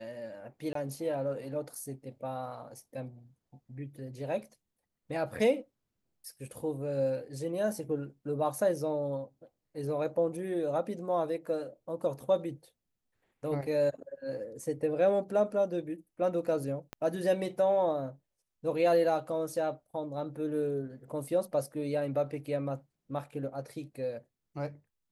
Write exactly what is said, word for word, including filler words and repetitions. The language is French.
euh, un penalty alors- et l'autre, c'était pas, c'était un but direct. Mais après, ce que je trouve euh, génial, c'est que le le Barça, ils ont, ils ont répondu rapidement avec euh, encore trois buts. Donc, Ouais. euh, euh, c'était vraiment plein, plein de buts, plein d'occasions. La deuxième mi-temps, euh, le Real il a commencé à prendre un peu le, le confiance parce qu'il y a Mbappé qui a ma- marqué le hat-trick euh, Ouais.